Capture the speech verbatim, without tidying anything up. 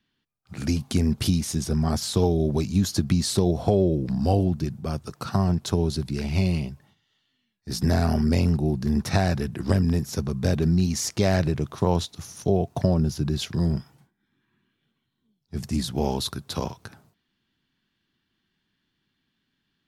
leaking pieces of my soul, what used to be so whole, molded by the contours of your hand, is now mangled and tattered, remnants of a better me scattered across the four corners of this room. If these walls could talk.